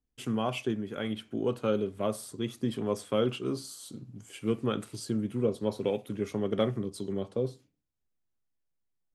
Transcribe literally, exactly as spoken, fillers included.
Maßstäben ich eigentlich beurteile, was richtig und was falsch ist. Ich würde mal interessieren, wie du das machst oder ob du dir schon mal Gedanken dazu gemacht hast.